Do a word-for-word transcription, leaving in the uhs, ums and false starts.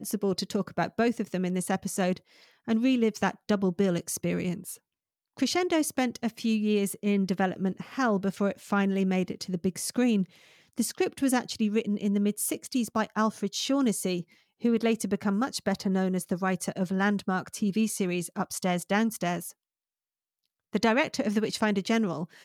sensible to talk about both of them in this episode and relive that double bill experience. Crescendo spent a few years in development hell before it finally made it to the big screen. The script was actually written in the mid-sixties by Alfred Shaughnessy, who would later become much better known as the writer of landmark T V series Upstairs, Downstairs. The director of The Witchfinder General